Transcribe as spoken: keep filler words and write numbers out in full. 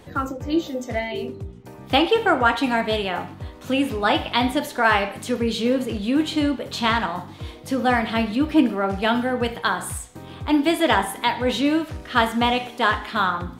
consultation today. Thank you for watching our video. Please like and subscribe to Rejuve's YouTube channel to learn how you can grow younger with us. And visit us at rejuve cosmetic dot com.